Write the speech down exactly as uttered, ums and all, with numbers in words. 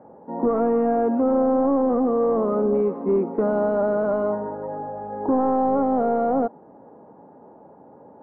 kwa yalonifika kwa